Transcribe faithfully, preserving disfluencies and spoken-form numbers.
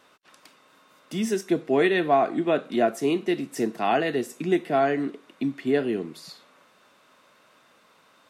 Dieses Gebäude war über Jahrzehnte die Zentrale des illegalen Imperiums.